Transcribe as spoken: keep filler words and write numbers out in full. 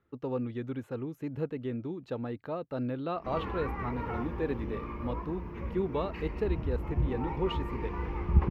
ಋತುವನ್ನು ಎದುರಿಸಲು ಸಿದ್ಧತೆಗೆಂದು ಜಮೈಕಾ ತನ್ನೆಲ್ಲಾ ಆಶ್ರಯ ಸ್ಥಾನಗಳನ್ನು ತೆರೆದಿದೆ ಮತ್ತು ಕ್ಯೂಬಾ ಎಚ್ಚರಿಕೆಯ ಸ್ಥಿತಿಯನ್ನು ಘೋಷಿಸಿದೆ.